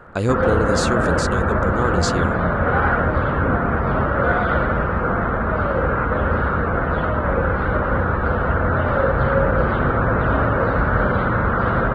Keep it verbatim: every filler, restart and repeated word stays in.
I hope none of the servants know that Bernard is here.